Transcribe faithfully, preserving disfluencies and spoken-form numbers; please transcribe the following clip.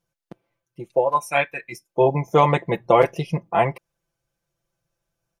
Die Vorderseite ist bogenförmig mit deutlichen, einkerbenden